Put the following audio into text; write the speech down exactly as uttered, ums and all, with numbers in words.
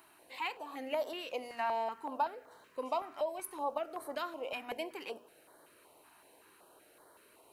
حاجه هنلاقي الكومباوند كومباوند او ويست هو برده في ظهر مدينه الإج...